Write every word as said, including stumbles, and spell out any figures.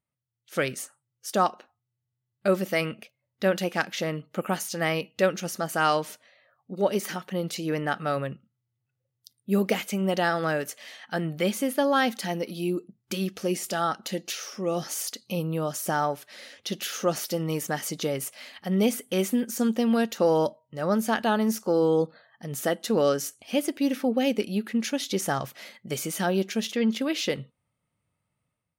Freeze. Stop. Overthink. Don't take action. Procrastinate. Don't trust myself. What is happening to you in that moment? You're getting the downloads. And this is the lifetime that you deeply start to trust in yourself, to trust in these messages. And this isn't something we're taught. No one sat down in school and said to us, here's a beautiful way that you can trust yourself. This is how you trust your intuition.